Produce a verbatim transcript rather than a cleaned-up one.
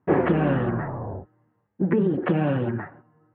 Game. The game.